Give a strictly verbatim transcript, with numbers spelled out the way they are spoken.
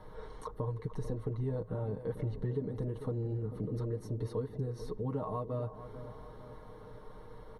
Warum gibt es denn von dir äh, öffentlich Bilder im Internet von, von unserem letzten Besäufnis oder aber